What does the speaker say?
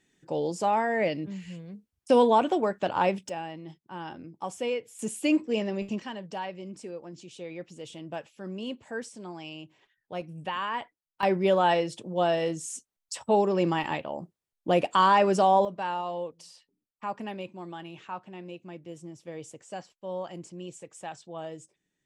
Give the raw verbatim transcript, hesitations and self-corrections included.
goals are. And mm-hmm. so a lot of the work that I've done, um, I'll say it succinctly, and then we can kind of dive into it once you share your position. But for me personally, like that, I realized was totally my idol. Like I was all about, how can I make more money? How can I make my business very successful? And to me, success was